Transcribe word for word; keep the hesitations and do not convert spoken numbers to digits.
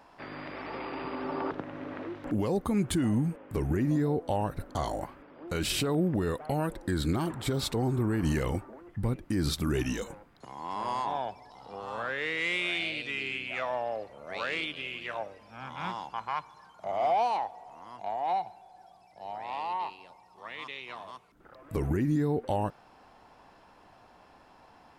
Welcome to the Radio Art Hour, a show where art is not just on the radio, but is the radio. Oh, radio, radio. Uh-huh, uh-huh. Oh, oh, oh, radio, radio. The Radio Art